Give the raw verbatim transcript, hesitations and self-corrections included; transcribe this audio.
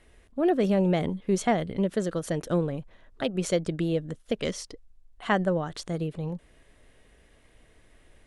One of the young men, whose head, in a physical sense only, might be said to be of the thickest, had the watch that evening.